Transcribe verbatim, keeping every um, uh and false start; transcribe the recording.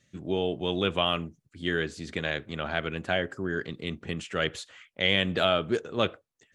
will will live on here as he's going to, you know, have an entire career in, in pinstripes. And uh, look,